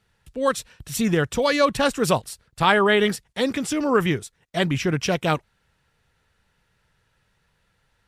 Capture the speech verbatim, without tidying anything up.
Sports to see their Toyo test results, tire ratings, and consumer reviews. And be sure to check out